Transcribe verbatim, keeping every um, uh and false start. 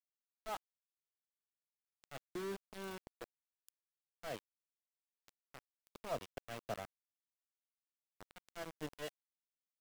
はい。そうはいかないから、こんな感じで、